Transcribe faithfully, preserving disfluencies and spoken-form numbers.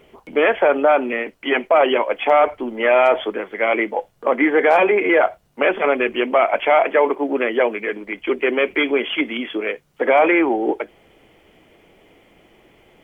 မဲဆန္ဒနယ်ပြင်ပရောက်အခြားသူများဆိုတဲ့စကားလေးပေါ့။ဒီစကားလေးအရမဲဆန္ဒနယ်ပြင်ပအခြားအကြောင်းတစ်ခုခုနဲ့ရောက်နေတဲ့လူတွေကြိုတင်မဲပေးခွင့်ရှိသည်ဆိုတဲ့စကားလေးကို